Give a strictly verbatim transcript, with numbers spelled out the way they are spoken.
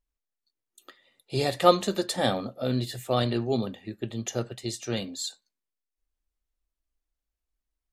He had come to the town only to find a woman who could interpret his dreams.